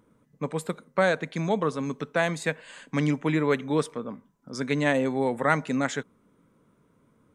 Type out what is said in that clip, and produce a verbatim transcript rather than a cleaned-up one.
Но поступая таким образом, мы пытаемся манипулировать Господом, загоняя Его в рамки наших